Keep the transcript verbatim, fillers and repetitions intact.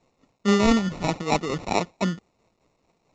Learning how to love yourself and